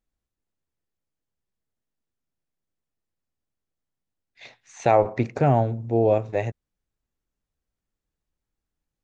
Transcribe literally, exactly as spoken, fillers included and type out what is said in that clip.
Salpicão, boa, verdade.